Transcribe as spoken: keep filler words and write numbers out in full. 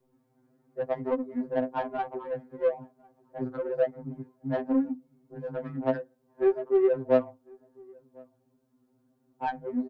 The number of years that I'm not going to do as good as I can be mentally, physically, physically as well. I'm going to